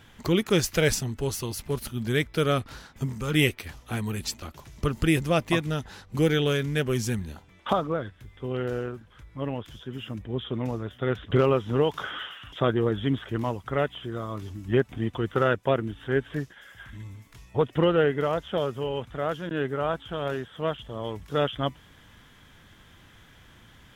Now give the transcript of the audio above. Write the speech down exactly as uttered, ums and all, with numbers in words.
Koliko je stresan posao sportskog direktora Rijeke, ajmo reći tako? Prije dva tjedna gorjelo je nebo i zemlja. Ha, gledajte, to je normalno specifičan posao, normalno da je stresan. Prelazni rok, sad je ovaj zimski malo kraći, a ljetni koji traje par mjeseci. Od prodaje igrača do traženja igrača i svašta, trebaš napraviti